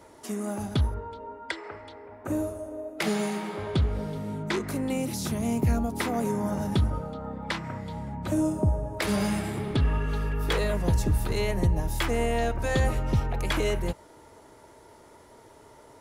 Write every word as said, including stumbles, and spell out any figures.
You are, you, good. You can need a drink, I'ma pour you one. You, good. Feel what you feel and I feel, babe. I can hear it.